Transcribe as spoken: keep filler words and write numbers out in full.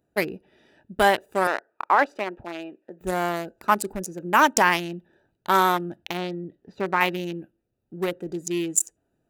free. But for our standpoint, the consequences of not dying um, and surviving with the disease